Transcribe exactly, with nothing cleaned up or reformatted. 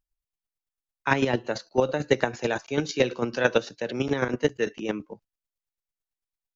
Hay altas cuotas de cancelación si el contrato se termina antes de tiempo.